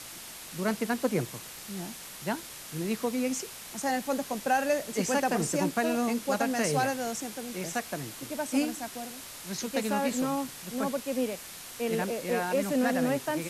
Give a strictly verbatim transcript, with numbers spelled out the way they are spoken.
durante tanto tiempo. ¿Ya? ¿Ya? Y me dijo que ella que sí. O sea, en el fondo es comprarle el cincuenta por ciento en cuotas mensuales de doscientos mil pesos. Exactamente. ¿Y qué pasó con ese acuerdo? Resulta que no quiso. No, no, porque mire, el, era, era ese no, no es tan